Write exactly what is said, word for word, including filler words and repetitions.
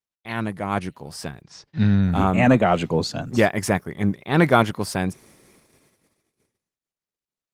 anagogical sense. Mm, um, the anagogical sense. Yeah, exactly. In the anagogical sense,